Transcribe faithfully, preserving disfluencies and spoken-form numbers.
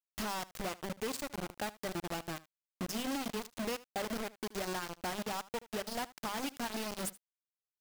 ಅಥವಾ ಉದ್ದೇಶ ಹುಡುಕಾಟದಲ್ಲಿರುವಾಗ ಜೀವನ ಎಷ್ಟು ಬೇಗ ಕಳೆದು ಹೋಗ್ತಿದೆಯಲ್ಲ ಅಂತ ಯಾಕೋ ಎಲ್ಲ ಖಾಲಿ ಖಾಲಿ ಅನ್ನಿಸ್ತು.